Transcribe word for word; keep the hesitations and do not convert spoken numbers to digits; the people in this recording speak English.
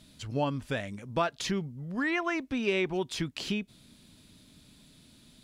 is one thing, but to really be able to keep